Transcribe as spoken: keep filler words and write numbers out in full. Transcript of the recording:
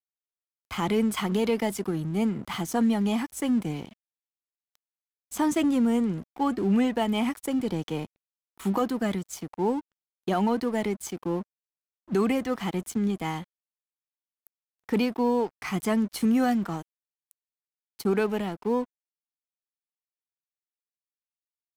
다른 장애를 가지고 있는 다섯 명의 학생들. 선생님은 꽃 우물반의 학생들에게 국어도 가르치고 영어도 가르치고 노래도 가르칩니다. 그리고 가장 중요한 것, 졸업을 하고